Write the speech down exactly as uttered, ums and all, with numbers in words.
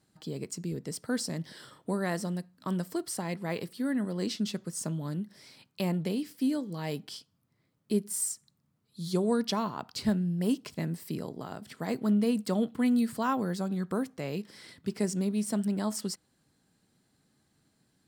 I get to be with this person. Whereas on the on the flip side, right, if you're in a relationship with someone and they feel like it's your job to make them feel loved, right? When they don't bring you flowers on your birthday because maybe something else was